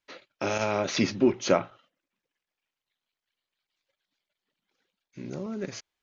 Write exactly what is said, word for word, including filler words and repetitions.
Ah, si sbuccia. Non è